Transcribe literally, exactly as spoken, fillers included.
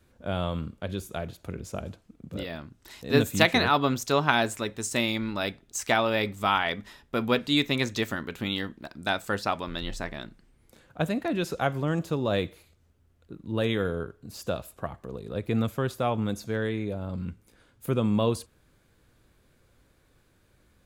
Um, I just I just put it aside. But yeah, the, the second album still has like the same like Scalawag vibe. But what do you think is different between your that first album and your second? I think I just I've learned to like layer stuff properly. Like in the first album, it's very um, for the most.